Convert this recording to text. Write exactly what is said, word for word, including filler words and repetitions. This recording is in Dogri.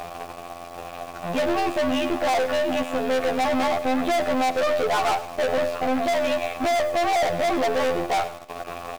जब मैं संगीत कार्यक्रम की सुनने के बाद मैं ऊर्जा करना तो चुनावा तो उस ऊर्जा ने मेरा पूरा दिन लगा दिया।